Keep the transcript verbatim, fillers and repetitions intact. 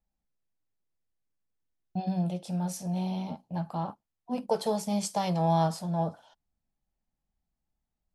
うん、できますね。なんか、もういっこ挑戦したいのは、その